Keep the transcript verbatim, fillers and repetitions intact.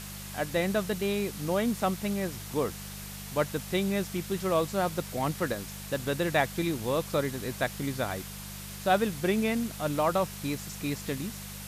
at the end of the day, knowing something is good. But the thing is, people should also have the confidence that whether it actually works or it is, it's actually a hype. So I will bring in a lot of cases, case studies